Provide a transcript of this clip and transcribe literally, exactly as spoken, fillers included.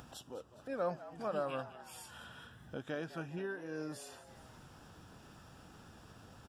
but you know, whatever. Okay, so here is